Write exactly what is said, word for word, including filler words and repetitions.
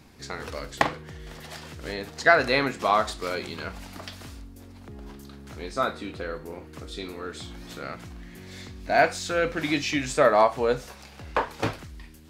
six hundred bucks, but I mean, it's got a damaged box, but you know, I mean, it's not too terrible. I've seen worse, so that's a pretty good shoe to start off with.